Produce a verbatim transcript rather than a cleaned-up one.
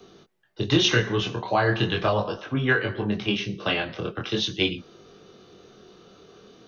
The district was required to develop a three-year implementation plan for the participating